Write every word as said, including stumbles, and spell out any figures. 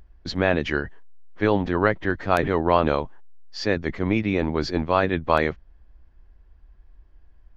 His manager, film director Kaito Rano, said the comedian was invited by a